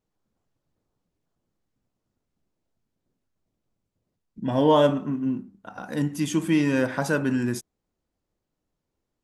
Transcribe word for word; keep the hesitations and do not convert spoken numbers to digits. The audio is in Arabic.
ما هو م- م- انت شوفي حسب